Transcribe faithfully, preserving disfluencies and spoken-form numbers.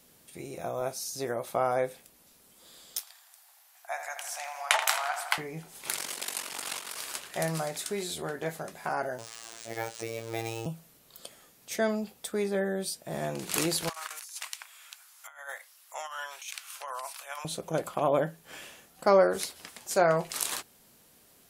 V L S zero five. I've got the same one last tree. And my tweezers were a different pattern. I got the mini trim tweezers, and these ones are orange floral. They almost look like collar colors. So